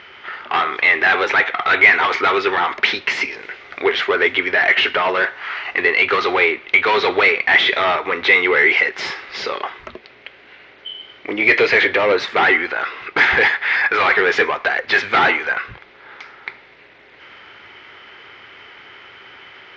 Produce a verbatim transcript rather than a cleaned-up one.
Um, and that was like, again, I was that was around peak season, which is where they give you that extra dollar, and then it goes away. It goes away actually uh, when January hits. So when you get those extra dollars, value them. That's all I can really say about that. Just value them.